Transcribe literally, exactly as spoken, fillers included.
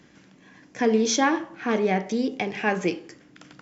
Qalisha Haryati and Haziq